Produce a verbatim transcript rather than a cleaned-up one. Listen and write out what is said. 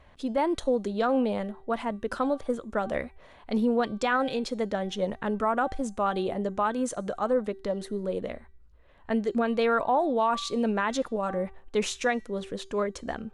He then told the young man what had become of his brother, and he went down into the dungeon and brought up his body and the bodies of the other victims who lay there. And th- when they were all washed in the magic water, their strength was restored to them.